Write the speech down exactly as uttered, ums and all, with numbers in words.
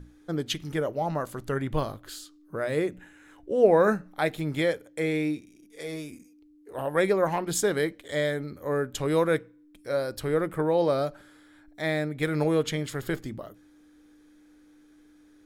and that you can get at Walmart for thirty bucks, right? Or I can get a a, a regular Honda Civic and or Toyota uh, Toyota Corolla and get an oil change for fifty bucks.